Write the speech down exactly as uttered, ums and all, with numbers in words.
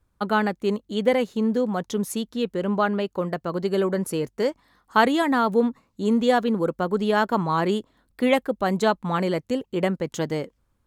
மாகாணத்தின் இதர ஹிந்து மற்றும் சீக்கிய பெரும்பான்மை கொண்ட பகுதிகளுடன் சேர்த்து, ஹரியானாவும் இந்தியாவின் ஒரு பகுதியாக மாறி கிழக்கு பஞ்சாப் மாநிலத்தில் இடம்பெற்றது.